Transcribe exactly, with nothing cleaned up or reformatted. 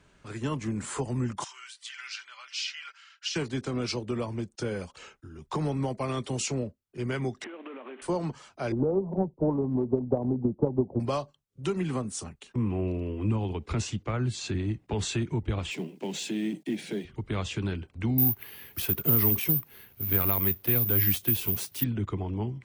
Rien d'une formule creuse, dit le général Schill, chef d'état-major de l'armée de terre. Le commandement par l'intention est même au cœur de la réforme à l'œuvre pour le modèle d'armée de terre de combat deux mille vingt-cinq. Mon ordre principal, c'est penser opération, penser effet opérationnel. D'où cette injonction vers l'armée de terre d'ajuster son style de commandement